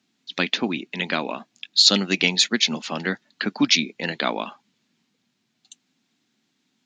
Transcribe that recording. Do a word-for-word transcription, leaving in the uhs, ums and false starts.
by Toi Inagawa, son of the gang's original founder, Kakuji Inagawa.